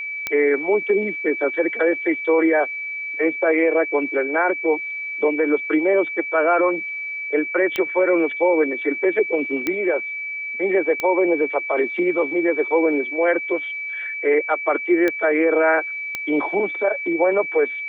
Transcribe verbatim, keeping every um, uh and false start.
eh, muy tristes acerca de esta historia, de esta guerra contra el narco, donde los primeros que pagaron el precio fueron los jóvenes, y el precio con sus vidas, miles de jóvenes desaparecidos, miles de jóvenes muertos, eh, a partir de esta guerra injusta. Y bueno, pues